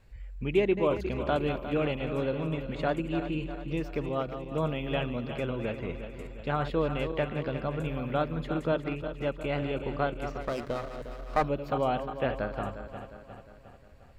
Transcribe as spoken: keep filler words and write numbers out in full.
Media reports के मुताबिक जोड़े ने दो हज़ार उन्नीस में शादी की थी, जिसके बाद दोनों इंग्लैंड मुंतकिल हो गए थे, जहां शोहर ने एक टेक्निकल कंपनी में मुलाजमत शुरू कर दी, जबकि अहलिया को घर की सफाई का खबत सवार रहता था।